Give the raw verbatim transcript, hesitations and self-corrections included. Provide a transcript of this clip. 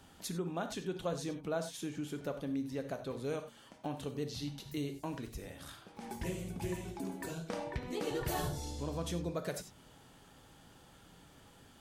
Le match de troisième place se joue cet après-midi à quatorze heures entre Belgique et Angleterre. Bonaventure Gombakati.